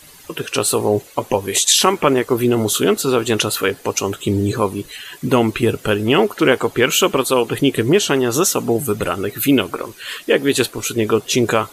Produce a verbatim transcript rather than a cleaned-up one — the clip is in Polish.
Dotychczasową opowieść. Szampan jako wino musujące zawdzięcza swoje początki mnichowi Dom Pierre Perignon, który jako pierwszy opracował technikę mieszania ze sobą wybranych winogron. Jak wiecie z poprzedniego odcinka,